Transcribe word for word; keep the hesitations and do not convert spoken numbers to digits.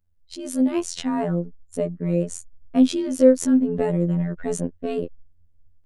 "She's a nice child," said Grace, "and she deserves something better than her present fate."